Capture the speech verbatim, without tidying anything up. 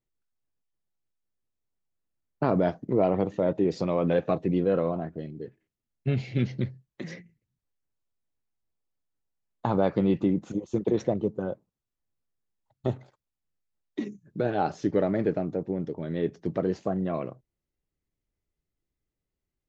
Ah beh, guarda, perfetto, io sono dalle parti di Verona, quindi... Ah beh, quindi ti, ti sentiresti anche te. Beh, ah, sicuramente tanto appunto, come mi hai detto, tu parli spagnolo.